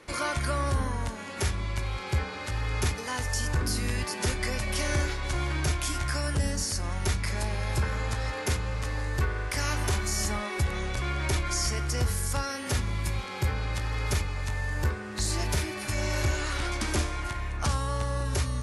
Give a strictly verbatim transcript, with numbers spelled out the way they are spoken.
L'attitude de quelqu'un qui connaît son cœur. Quarante ans, c'était fun.